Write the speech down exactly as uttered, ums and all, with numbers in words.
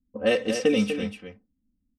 É excelente, velho.